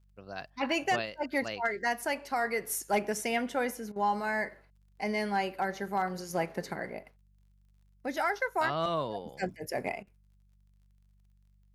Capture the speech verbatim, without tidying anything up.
of that. I think that's but, like your like, target. That's like Target's, like the Sam Choice is Walmart, and then like Archer Farms is like the Target. Which Archer Farms, oh, that's okay.